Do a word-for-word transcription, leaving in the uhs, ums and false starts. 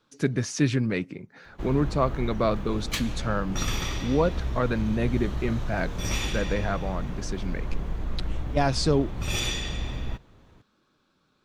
to decision making. When we're talking about those two terms, what are the negative impacts that they have on decision making? Yeah, so